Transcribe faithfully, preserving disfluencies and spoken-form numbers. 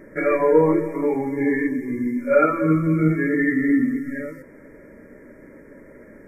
كرسل الأمر